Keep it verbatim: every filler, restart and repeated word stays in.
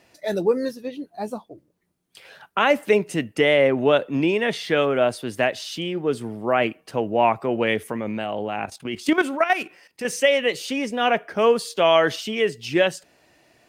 and the women's division as a whole? I think today what Nina showed us was that she was right to walk away from Amel last week. She was right to say that she's not a co-star. She is just